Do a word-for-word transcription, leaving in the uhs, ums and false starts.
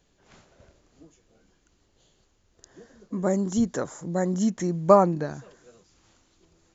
бандитов бандиты банда